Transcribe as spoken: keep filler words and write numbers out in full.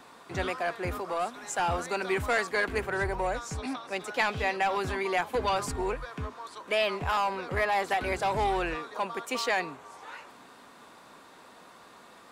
in Jamaica to play football. So I was going to be the first girl to play for the Reggae Boys. Went to Campion, that wasn't really a football school. Then um, realized that there's a whole competition